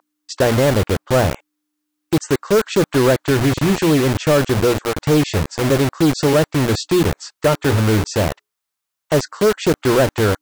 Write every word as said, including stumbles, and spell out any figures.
is dynamic at play. It's the clerkship director who's usually in charge of those rotations, and that includes selecting the students, Doctor Hamoud said. As clerkship director,